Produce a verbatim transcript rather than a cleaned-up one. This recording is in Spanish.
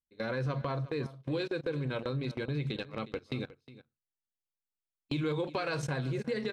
llegar a esa parte después de terminar las misiones y que ya no la persigan. Y luego para salir de allá